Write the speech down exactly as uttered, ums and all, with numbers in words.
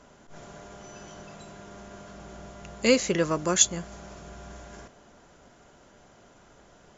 эйфелева башня